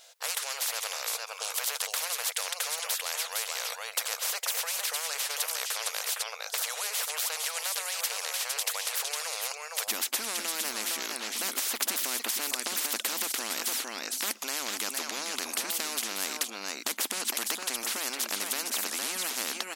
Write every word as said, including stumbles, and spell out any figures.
eight one seven oh seven or visit economist.com slash radio to get six free trial issues of The Economist. If you wish, we'll send you another eighteen issues, twenty-four in all, for just two dollars and nine cents an issue. That's sixty-five percent off the cover price. Act now and get The World in two thousand eight. Experts predicting trends and events for the year ahead.